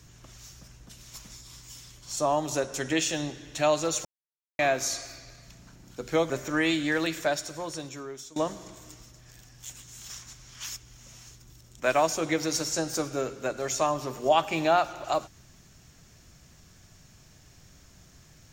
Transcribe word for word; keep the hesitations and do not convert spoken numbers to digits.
Psalms that tradition tells us as the pilgrim, the three yearly festivals in Jerusalem. That also gives us a sense of the that they're psalms of walking up, up.